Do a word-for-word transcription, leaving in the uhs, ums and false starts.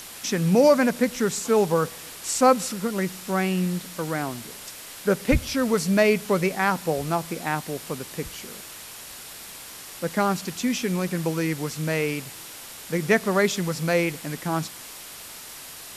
more than a picture of silver subsequently framed around it. The picture was made for the apple, not the apple for the picture. The Constitution, Lincoln believed, was made, the Declaration was made, and the Constitution